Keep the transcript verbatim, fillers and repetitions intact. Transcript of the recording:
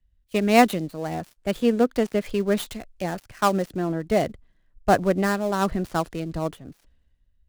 She imagined, alas, that he looked as if he wished to ask how Miss Milner did, but would not allow himself the indulgence.